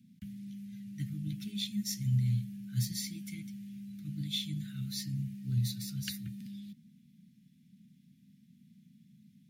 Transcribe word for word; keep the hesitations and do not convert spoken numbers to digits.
The publications in the Associated Publishing Houses were successful.